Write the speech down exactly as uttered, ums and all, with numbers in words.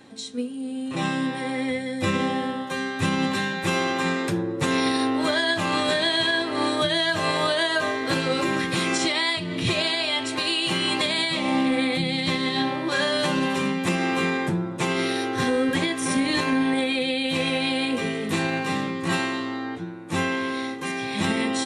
Kashmir.